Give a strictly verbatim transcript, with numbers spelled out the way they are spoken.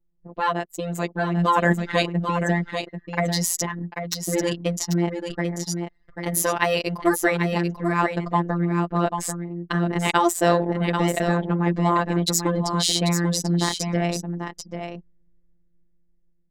Wow, that seems like really modern height. Modern height are just um, are just really intimate, really intimate. And so I incorporated it throughout the Calm books. Um, and I also and I also about it on my blog, and I just wanted to share some of that today. Some of that today.